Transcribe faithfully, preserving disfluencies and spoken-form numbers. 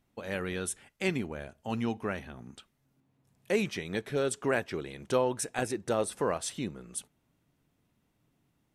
areas anywhere on your greyhound. Aging occurs gradually in dogs as it does for us humans.